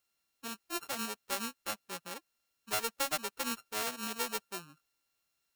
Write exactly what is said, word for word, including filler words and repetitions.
Il souffre une automne, sans forêt, dans le forêt de conifères mêlés de feuillus.